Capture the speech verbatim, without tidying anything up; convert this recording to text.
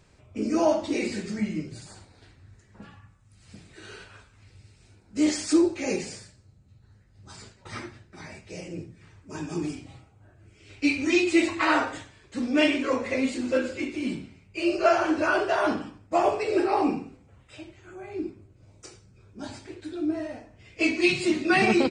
In your case of dreams, this suitcase was packed by again my mummy. It reaches out to many locations of the city, England, London, Birmingham, Kettering. Must speak to the mayor. It reaches many